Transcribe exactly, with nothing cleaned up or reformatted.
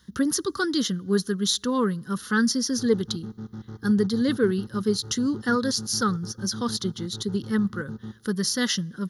The principal condition was the restoring of Francis's liberty and the delivery of his two eldest sons as hostages to the emperor for the cession of